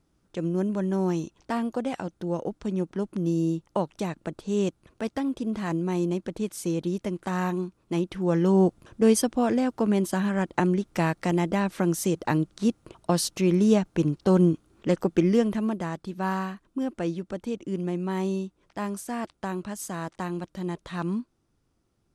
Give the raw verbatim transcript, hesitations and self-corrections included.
จำนวนบ่น้อยต่างก็ได้เอาตัวอพยพหลบหนีออกจากประเทศไปตั้งถิ่นฐานใหม่ในประเทศเสรีต่างๆในทั่วโลกโดยเฉพาะแล้วก็แม่นสหรัฐอเมริกาแคนาดาฝรั่งเศสอังกฤษออสเตรเลียเป็นต้นและก็เป็นเรื่องธรรมดาที่ว่าเมื่อไปอยู่ประเทศอื่นใหม่ๆต่างชาติต่างภาษาต่างวัฒนธรรม